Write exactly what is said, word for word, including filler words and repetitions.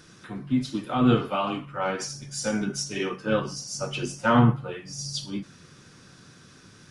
competes with other value-priced extended stay hotels such as TownePlace Suites.